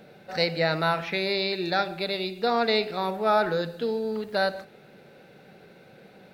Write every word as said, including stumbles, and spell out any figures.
Très bien marché, l'artillerie dans les grands voiles, tout a